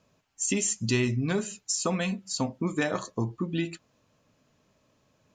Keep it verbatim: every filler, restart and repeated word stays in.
Six des neuf sommets sont ouverts au public.